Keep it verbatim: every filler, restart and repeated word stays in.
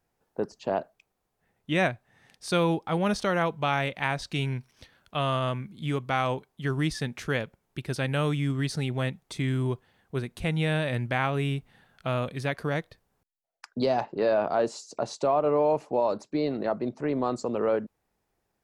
let's chat. Yeah. So I want to start out by asking um, you about your recent trip, because I know you recently went to, was it Kenya and Bali? Uh, is that correct? Yeah, yeah. I, I started off, well, it's been, I've been three months on the road